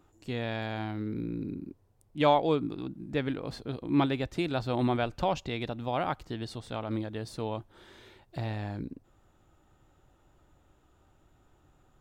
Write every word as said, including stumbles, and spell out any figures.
Och, eh, ja, och det vill om man lägger till, alltså om man väl tar steget att vara aktiv i sociala medier, så eh,